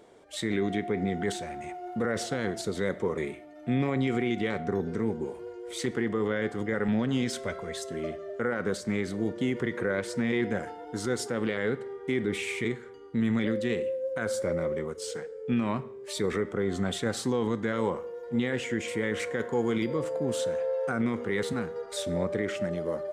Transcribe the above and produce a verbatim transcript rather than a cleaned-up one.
Все люди под небесами бросаются за опорой, но не вредят друг другу. Все пребывают в гармонии и спокойствии. Радостные звуки и прекрасная еда заставляют идущих мимо людей останавливаться. Но, все же произнося слово «дао», не ощущаешь какого-либо вкуса. Оно пресно, смотришь на него,